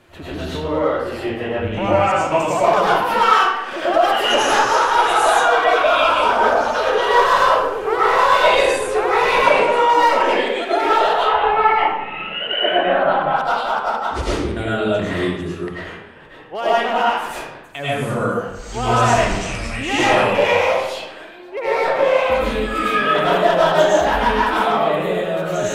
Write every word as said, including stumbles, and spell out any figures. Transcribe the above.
To the store to see if they have any motherfucker. You're not allowed to leave this room. Why not? Ever. Why? Yeah.